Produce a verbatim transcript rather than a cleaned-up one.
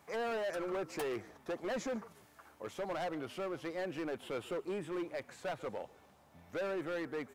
area in which a technician or someone having to service the engine, it's uh, so easily accessible. Very, very big